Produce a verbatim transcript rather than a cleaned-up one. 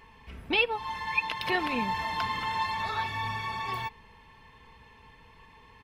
Mabel, come here.